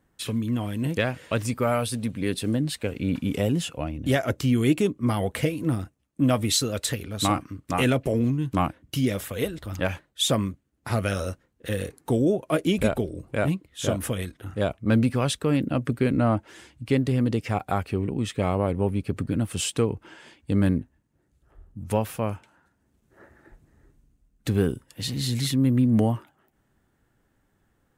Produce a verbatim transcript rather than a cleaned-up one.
som mine øjne. Ikke? Ja, og de gør også, at de bliver til mennesker i, i alles øjne. Ja, og de er jo ikke marokkanere, når vi sidder og taler nej, sammen. Nej. Eller brune. Nej. De er forældre, ja. som har været øh, gode og ikke ja. gode ja. Ikke? som ja. forældre. Ja, men vi kan også gå ind og begynde at, igen det her med det arkæologiske arbejde, hvor vi kan begynde at forstå, jamen, hvorfor, du ved, altså ligesom med min mor,